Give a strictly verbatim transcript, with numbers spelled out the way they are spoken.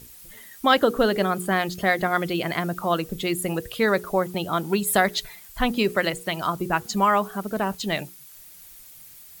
Michael Quilligan on sound, Claire Darmody and Emma Cawley producing, with Ciara Courtney on research. Thank you for listening. I'll be back tomorrow. Have a good afternoon.